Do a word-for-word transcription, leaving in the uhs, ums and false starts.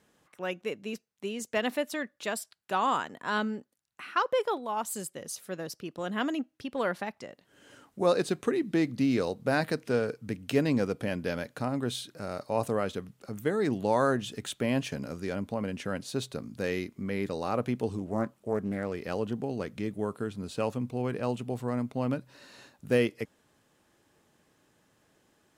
Like th- these these benefits are just gone. Um, how big a loss is this for those people, and how many people are affected? Well, it's a pretty big deal. Back at the beginning of the pandemic, Congress uh, authorized a, a very large expansion of the unemployment insurance system. They made a lot of people who weren't ordinarily eligible, like gig workers and the self-employed, eligible for unemployment. They